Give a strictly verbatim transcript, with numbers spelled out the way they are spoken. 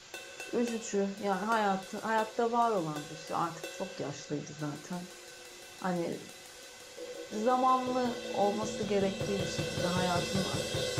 Üzücü. Yani hayatı, hayatta var olan bir şey. Artık çok yaşlıydı zaten. Hani zamanlı olması gerektiği bir şekilde hayatını